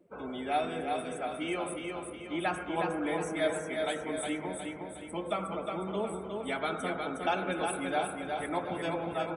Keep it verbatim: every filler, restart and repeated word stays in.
oportunidades, los desafíos y las turbulencias que trae consigo son tan profundos y avanzan con tal velocidad que no podemos dar